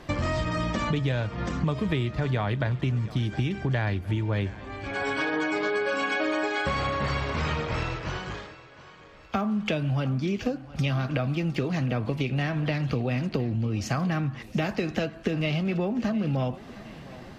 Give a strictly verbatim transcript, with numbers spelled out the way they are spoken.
Bây giờ, mời quý vị theo dõi bản tin chi tiết của đài vê o a. Ông Trần Huỳnh Di Thức, nhà hoạt động dân chủ hàng đầu của Việt Nam đang thụ án tù mười sáu năm, đã tuyệt thực từ ngày hai mươi bốn tháng mười một.